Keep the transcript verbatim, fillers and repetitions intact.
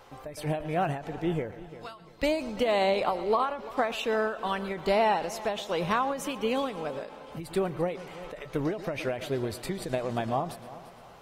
Thanks for having me on. Happy to be here. Well, big day, a lot of pressure on your dad, especially. How is he dealing with it? He's doing great. The real pressure actually was Tuesday night when my mom's